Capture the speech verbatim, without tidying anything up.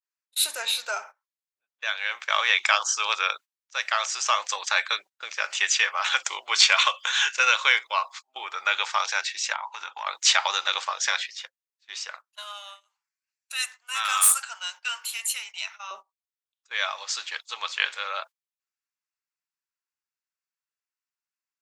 是的，是的。两个人表演钢丝或者在钢丝上走才更更加贴切吧，独木桥真的会往木的那个方向去想，或者往桥的那个方向去想去想。嗯，对，那钢丝可能更贴切一点哈。啊对啊，我是觉这么觉得的。